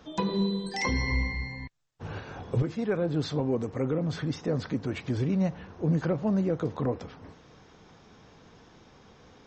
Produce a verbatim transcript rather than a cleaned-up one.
В эфире «Радио Свобода», программа с христианской точки зрения. У микрофона Яков Кротов.